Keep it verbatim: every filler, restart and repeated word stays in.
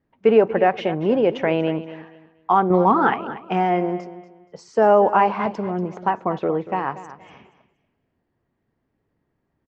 video production, media training online. And so I had to learn these platforms really fast.